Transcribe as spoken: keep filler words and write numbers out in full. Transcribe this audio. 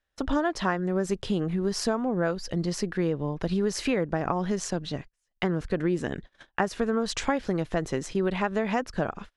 Once upon a time there was a king who was so morose and disagreeable that he was feared by all his subjects, and with good reason. As for the most trifling offences, he would have their heads cut off.